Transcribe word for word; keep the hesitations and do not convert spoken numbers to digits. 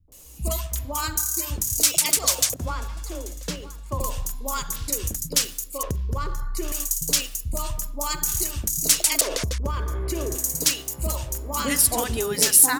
One, two, three, and go. One, two, three, four. One, two, three, four. One, two, three, four. One, two, three, and go. One, two, three, four. One. This audio is a sample.